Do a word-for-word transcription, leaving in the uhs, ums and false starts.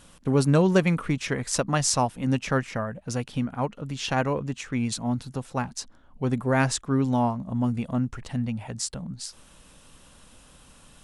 There was no living creature except myself in the churchyard as I came out of the shadow of the trees onto the flat, where the grass grew long among the unpretending headstones.